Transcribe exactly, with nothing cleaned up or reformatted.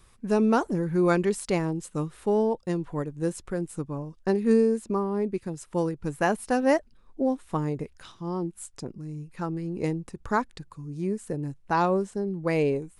The mother who understands the full import of this principle and whose mind becomes fully possessed of it will find it constantly coming into practical use in a thousand ways.